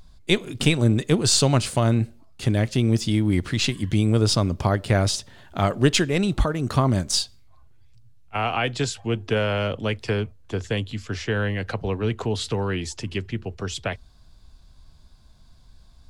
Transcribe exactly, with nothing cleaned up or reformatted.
it, Caitlin, it was so much fun connecting with you. We appreciate you being with us on the podcast. Uh, Richard, any parting comments? Uh, I just would uh, like to to thank you for sharing a couple of really cool stories to give people perspective.